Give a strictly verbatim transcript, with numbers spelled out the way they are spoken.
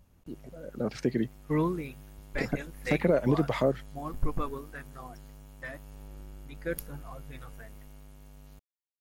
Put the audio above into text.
لو تفتكري ruling Patel فاكرة أمير البحار more probable than not that Nickerson was innocent